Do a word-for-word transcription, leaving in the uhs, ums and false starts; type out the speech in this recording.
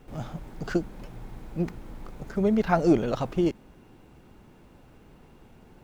คือคือไม่มีทางอื่นเลยเหรอครับพี่